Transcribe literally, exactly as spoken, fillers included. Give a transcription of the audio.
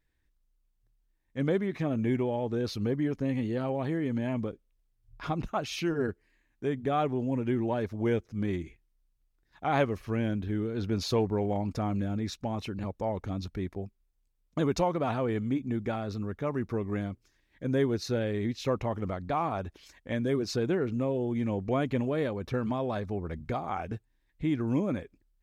And maybe you're kind of new to all this, and maybe you're thinking, yeah, well, I hear you, man, but I'm not sure that God will want to do life with me. I have a friend who has been sober a long time now, and he's sponsored and helped all kinds of people. And we talk about how he would meet new guys in the recovery program, and they would say, he'd start talking about God, and they would say, there is no, you know, blanking way I would turn my life over to God. He'd ruin it.